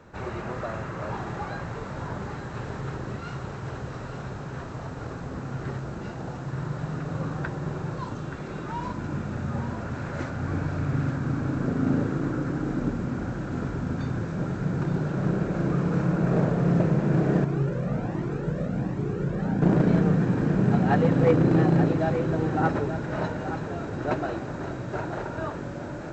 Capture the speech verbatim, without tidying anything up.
Alin rin na, alin na rin ng lahat. Gamay.